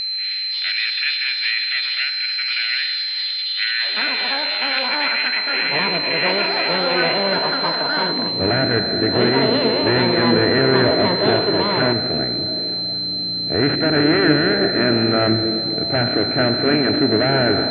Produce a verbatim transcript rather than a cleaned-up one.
And he attended the Southern Baptist Seminary, the latter degree being in the area of pastoral counseling. He spent a year in um, pastoral counseling and supervised